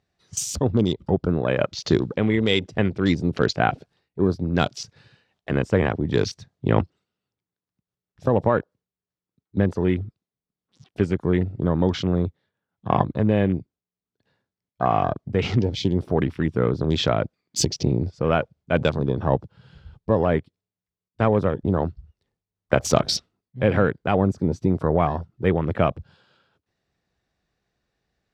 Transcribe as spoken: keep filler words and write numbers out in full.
So many open layups too, and we made ten threes in the first half. It was nuts. And then second half, we just, you know, fell apart mentally, physically, you know, emotionally. Um, and then uh, they ended up shooting forty free throws, and we shot sixteen. So that that definitely didn't help. But like, that was our, you know, that sucks. It hurt. That one's going to sting for a while. They won the cup.